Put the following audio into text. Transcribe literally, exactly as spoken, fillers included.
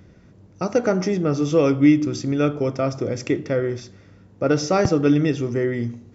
other countries must also agree to similar quotas to escape tariffs but the size of the limits will vary